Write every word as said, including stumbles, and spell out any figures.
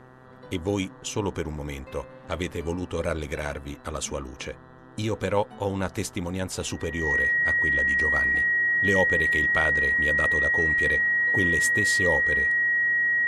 E voi, solo per un momento, avete voluto rallegrarvi alla sua luce. Io però ho una testimonianza superiore a quella di Giovanni. Le opere che il Padre mi ha dato da compiere, quelle stesse opere